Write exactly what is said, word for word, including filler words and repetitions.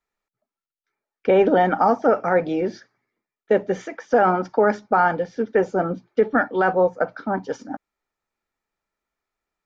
Galen also argues that the six zones correspond to Sufism's different levels of consciousness.